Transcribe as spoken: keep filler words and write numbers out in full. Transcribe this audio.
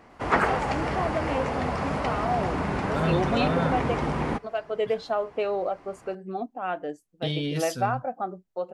O ruim é que tu vai ter que, tu não vai poder deixar o teu, as tuas coisas montadas. Tu vai ter que Isso. levar para quando for